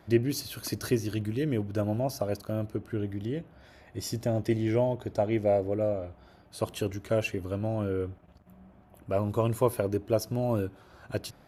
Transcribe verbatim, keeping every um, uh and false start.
Au début, c'est sûr que c'est très irrégulier, mais au bout d'un moment, ça reste quand même un peu plus régulier. Et si tu es intelligent, que tu arrives à voilà, sortir du cash et vraiment, euh, bah, encore une fois, faire des placements euh, à titre